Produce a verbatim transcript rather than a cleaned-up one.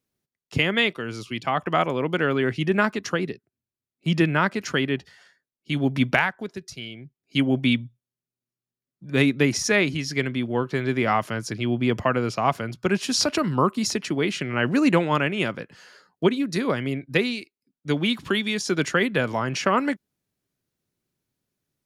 Cam Akers, as we talked about a little bit earlier, he did not get traded. He did not get traded. He will be back with the team. He will be, they they say he's going to be worked into the offense and he will be a part of this offense, but it's just such a murky situation and I really don't want any of it. What do you do? I mean, they, the week previous to the trade deadline, Sean Mc